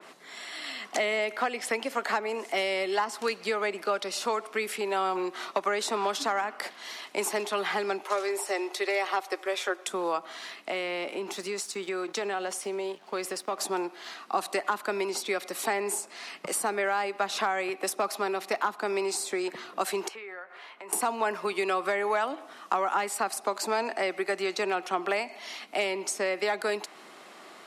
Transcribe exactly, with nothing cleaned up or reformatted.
Uh, colleagues, thank you for coming. Uh, last week you already got a short briefing on Operation Moshtarak in central Helmand province, and today I have the pleasure to uh, introduce to you General Assimi, who is the spokesman of the Afghan Ministry of Defense, Samirai Bashari, the spokesman of the Afghan Ministry of Interior, and someone who you know very well, our I S A F spokesman, uh, Brigadier General Tremblay, and uh, they are going to